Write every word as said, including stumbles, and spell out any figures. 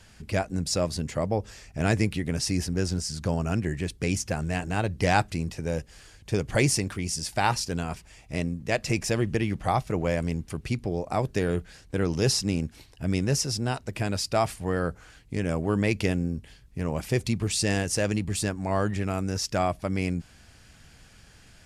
gotten themselves in trouble. And I think you're going to see some businesses going under just based on that, not adapting to the to the price increases fast enough. And that takes every bit of your profit away. I mean, for people out there that are listening, I mean, this is not the kind of stuff where, you know, we're making, you know, a fifty percent, seventy percent margin on this stuff. I mean,